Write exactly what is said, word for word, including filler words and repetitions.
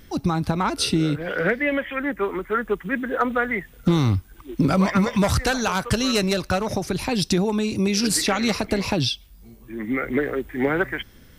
ما أنت ما عادش هذه مسؤوليته مسؤوليته الطبيب اللي أمضى عليه. امم مختل عقليا يلقى روحه في الحج، هو ما يجوزش عليه حتى الحج. ما هذاك